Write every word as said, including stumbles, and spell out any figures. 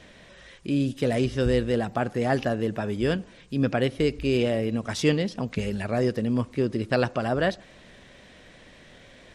y que la hizo desde la parte alta del pabellón, y me parece que en ocasiones, aunque en la radio tenemos que utilizar las palabras,